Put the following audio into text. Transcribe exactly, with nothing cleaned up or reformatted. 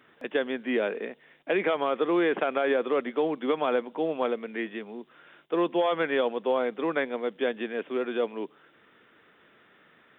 အကြံဉာဏ်သိရတယ်အဲ့ဒီခါမှာသူတို့ရဲ့ဆန္ဒအရသူတို့ကဒီကုန်းဒီဘက်မှာလည်းကုန်းမှာလည်းမနေခြင်းဘူးသူတို့သွားမယ်နေအောင်မသွားရင်သူတို့နိုင်ငံမှာပြန်ကျင်နေဆိုတဲ့အတွက်ကြောင့်မလို့